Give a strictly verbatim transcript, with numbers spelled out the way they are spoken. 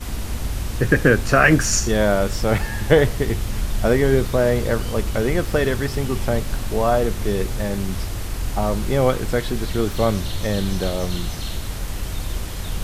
Tanks. Yeah, sorry. I think I've been playing every, like I think I've played every single tank quite a bit, and um, you know what? It's actually just really fun, and um,